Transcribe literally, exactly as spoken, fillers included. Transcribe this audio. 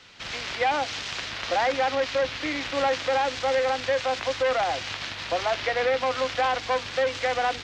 Justicia traiga a nuestro espíritu la esperanza de grandezas futuras por las que debemos luchar con fe inquebrantable.